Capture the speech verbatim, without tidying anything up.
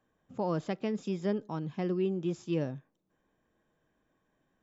for a second season on Halloween this year